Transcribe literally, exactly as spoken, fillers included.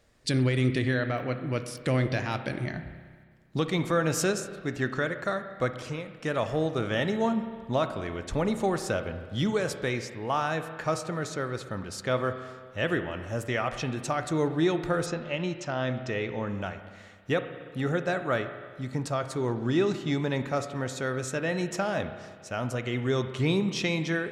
and waiting to hear about what, what's going to happen here. Looking for an assist with your credit card, but can't get a hold of anyone? Luckily, with twenty-four seven U S-based live customer service from Discover, everyone has the option to talk to a real person anytime, day or night. Yep, you heard that right. You can talk to a real human in customer service at any time. Sounds like a real game changer